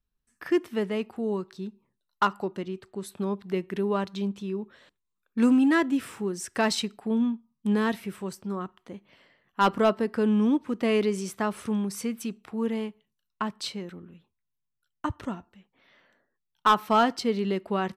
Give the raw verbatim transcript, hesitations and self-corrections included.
Cât vedeai cu ochii, acoperit cu snopi de grâu argintiu, lumina difuz, ca și cum n-ar fi fost noapte, aproape că nu puteai rezista frumuseții pure a cerului. Aproape. Afacerile cu